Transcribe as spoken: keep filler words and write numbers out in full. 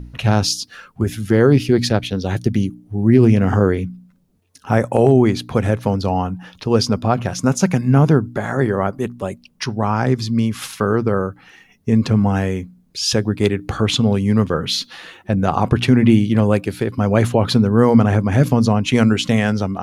podcasts, with very few exceptions, I have to be really in a hurry. I always put headphones on to listen to podcasts. And that's like another barrier. It like drives me further into my segregated personal universe. And the opportunity, you know, like if, if my wife walks in the room and I have my headphones on, she understands I'm